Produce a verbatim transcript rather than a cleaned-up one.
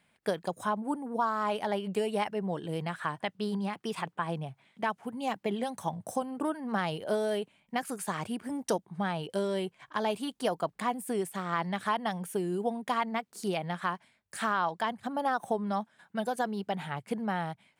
เกิดกับความวุ่นวายอะไรเยอะแยะไปหมดเลยนะคะแต่ปีนี้ปีถัดไปเนี่ยดาวพุธเนี่ยเป็นเรื่องของคนรุ่นใหม่เอ่ยนักศึกษาที่เพิ่งจบใหม่เอ่ยอะไรที่เกี่ยวกับการสื่อสารนะคะหนังสือวงการนักเขียนนะคะข่าวการคมนาคมเนาะมันก็จะมีปัญหาขึ้นมา